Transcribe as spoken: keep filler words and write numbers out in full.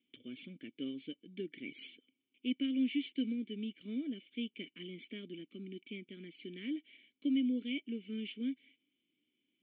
trois cent quatorze de Grèce. Et parlons justement de migrants. L'Afrique, à l'instar de la communauté internationale, commémorait le vingt juin